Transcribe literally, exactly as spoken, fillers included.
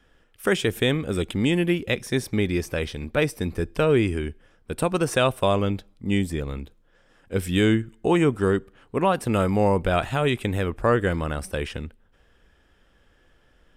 Fresh F M is a community access media station based in Te Tauihu, the top of the South Island, New Zealand. If you or your group would like to know more about how you can have a program on our station,